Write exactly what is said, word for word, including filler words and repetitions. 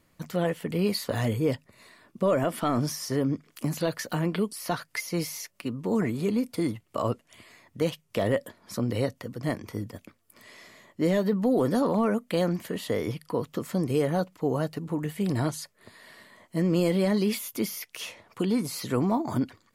att varför det i Sverige bara fanns en slags anglosaxisk borgerlig typ av deckare, som det hette på den tiden. Vi hade båda var och en för sig gått och funderat på att det borde finnas en mer realistisk polisroman